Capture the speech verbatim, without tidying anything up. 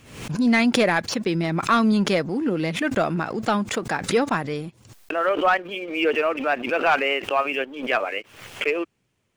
ညှိနှိုင်းခဲ့တာဖြစ်ပေမဲ့မအောင်မြင်ခဲ့ဘူးလို့လည်းလွှတ်တော်အမတ်ဦးတောင်းထွတ်ကပြောပါတယ်ကျွန်တော်တို့သွားညှိပြီးတော့ကျွန်တော်တို့ဒီမှာဒီဘက်ကလည်းသွားပြီးတော့ညှိကြပါတယ်